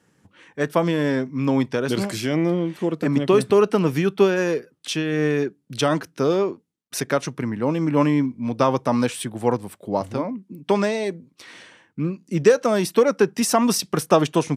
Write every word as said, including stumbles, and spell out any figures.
Е, това ми е много интересно. Да разкажи на хората. Еми, то историята на видеото е, че джанката се качва при милиони, милиони му дава там нещо, си говорят в колата. Mm-hmm. То не е... Идеята на историята е ти сам да си представиш точно